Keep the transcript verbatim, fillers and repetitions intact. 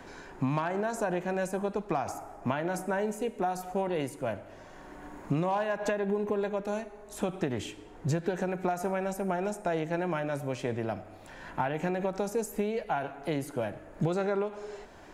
Minus আর এখানে আছে কত plus minus nine C plus four এ স্কোয়ার, নয় আর চারে গুণ করলে কত হয় ছত্রিশ, যেহেতু এখানে প্লাসে মাইনাসে মাইনাস তাই এখানে মাইনাস বসিয়ে দিলাম, আর এখানে কত আছে সি আর এ স্কোয়ার। বোঝা গেল?